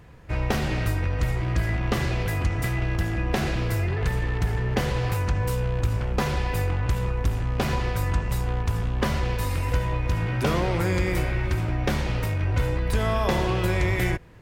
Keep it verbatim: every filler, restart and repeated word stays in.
Don't leave, don't leave.